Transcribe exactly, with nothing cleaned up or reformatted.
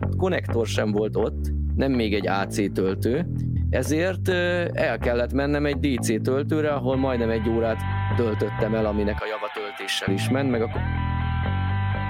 konnektor sem volt ott, nem még egy á cé töltő, ezért el kellett mennem egy dé cé töltőre, ahol majdnem egy órát töltöttem el, aminek a java töltéssel is ment, meg a